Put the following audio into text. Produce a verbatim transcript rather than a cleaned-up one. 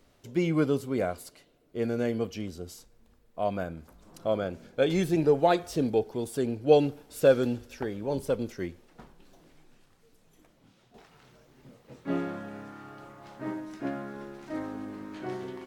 Be with us, we ask, in the name of Jesus. Amen. Amen. Uh, using the white hymn book, we'll sing one seven three. one seven three.